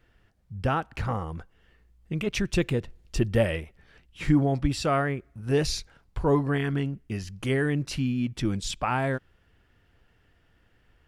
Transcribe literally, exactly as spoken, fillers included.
dot com and get your ticket today. You won't be sorry. This programming is guaranteed to inspire